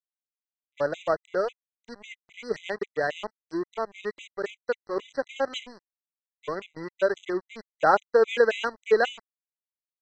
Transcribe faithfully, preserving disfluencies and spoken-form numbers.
मला वाटलं की मी हँड व्यायाम एका मिनिटपर्यंत करू शकणार नाही, पण मी तर शेवटी जास्त वेळ व्यायाम केला.